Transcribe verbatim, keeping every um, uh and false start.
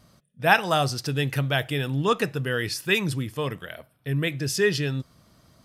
That allows us to then come back in and look at the various things we photograph and make decisions.